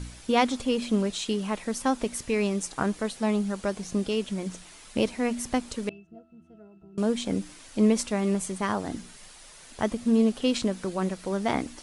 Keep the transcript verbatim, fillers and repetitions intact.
The agitation which she had herself experienced on first learning her brother's engagement made her expect to raise no considerable emotion in Mister and Missus Allen by the communication of the wonderful event.